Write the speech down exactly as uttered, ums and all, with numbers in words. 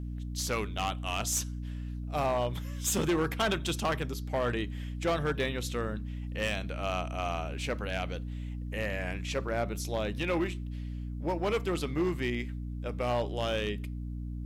so not us. Um, so they were kind of just talking at this party. John heard Daniel Stern and uh, uh, Shepard Abbott, and Shepard Abbott's like, you know, we sh- what what if there was a movie about like